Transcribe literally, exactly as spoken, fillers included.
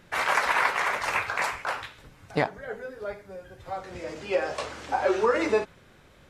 Yeah. I really like the, the talk and the idea. I worry that